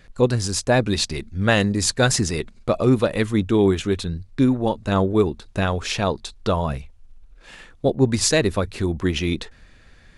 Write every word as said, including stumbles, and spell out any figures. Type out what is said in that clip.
God has established it, man discusses it, but over every door is written, "Do what thou wilt, thou shalt die." What will be said if I kill Brigitte?